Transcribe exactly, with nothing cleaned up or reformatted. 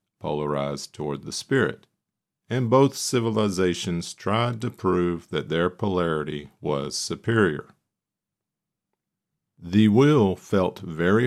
polarized toward the spirit, and both civilizations tried to prove that their polarity was superior. The will felt very